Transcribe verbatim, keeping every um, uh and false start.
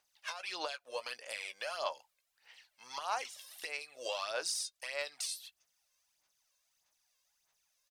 How do you let woman A know? My thing was, and